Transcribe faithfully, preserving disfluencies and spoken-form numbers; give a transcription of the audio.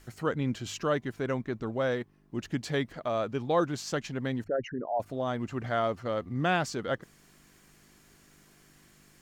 threatening to strike if they don't get their way, which could take uh, the largest section of manufacturing offline, which would have uh, massive economic